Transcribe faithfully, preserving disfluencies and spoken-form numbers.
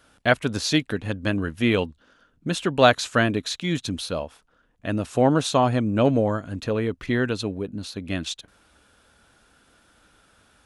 After the secret had been revealed, Mister Black's friend excused himself, and the former saw him no more until he appeared as a witness against him.